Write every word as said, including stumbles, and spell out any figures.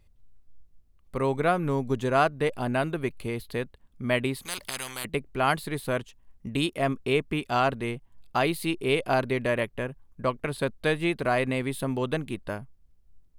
Programme ਨੂੰ ਗੁਜਰਾਤ ਦੇ ਅਨੰਦ ਵਿਖੇ ਸਥਿਤ medicinal aromatic plants research D M A P R ਦੇ ਆਈ ਸੀ ਏ ਆਰ ਦੇ ਡਾਇਰੈਕਟਰ ਡਾ ਸੱਤਯਜੀਤ ਰਾਏ ਨੇ ਵੀ ਸੰਬੋਧਨ ਕੀਤਾ।